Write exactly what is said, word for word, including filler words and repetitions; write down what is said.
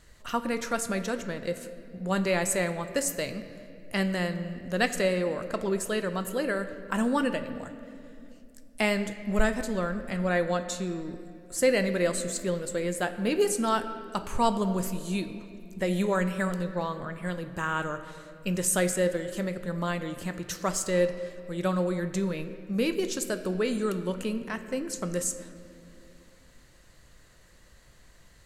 How can I trust my judgment if one day I say I want this thing, and then the next day or a couple of weeks later, months later, I don't want it anymore? And what I've had to learn, and what I want to say to anybody else who's feeling this way, is that maybe it's not a problem with you, that you are inherently wrong or inherently bad or indecisive, or you can't make up your mind, or you can't be trusted, or you don't know what you're doing. Maybe it's just that the way you're looking at things from this